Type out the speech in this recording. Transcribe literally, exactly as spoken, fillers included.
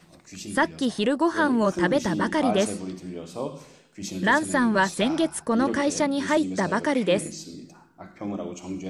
さっき昼ご飯を食べたばかりです。ランさんは先月この会社に入ったばかりです。